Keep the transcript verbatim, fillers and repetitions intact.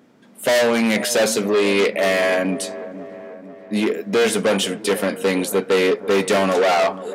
following excessively, and there's a bunch of different things that they, they don't allow.